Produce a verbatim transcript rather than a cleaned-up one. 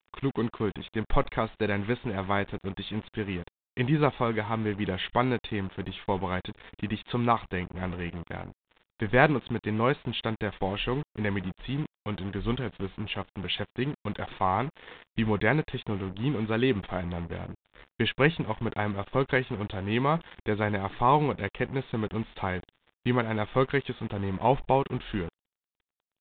Klug und Kultig, dem Podcast, der dein Wissen erweitert und dich inspiriert. In dieser Folge haben wir wieder spannende Themen für dich vorbereitet, die dich zum Nachdenken anregen werden. Wir werden uns mit dem neuesten Stand der Forschung in der Medizin und in Gesundheitswissenschaften beschäftigen und erfahren, wie moderne Technologien unser Leben verändern werden. Wir sprechen auch mit einem erfolgreichen Unternehmer, der seine Erfahrungen und Erkenntnisse mit uns teilt, wie man ein erfolgreiches Unternehmen aufbaut und führt.